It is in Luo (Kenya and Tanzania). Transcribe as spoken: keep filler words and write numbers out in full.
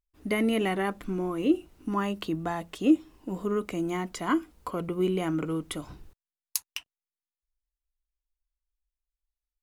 Daniel Arap Moi, Mwai Kibaki, Uhuru Kenyatta kod William Ruto.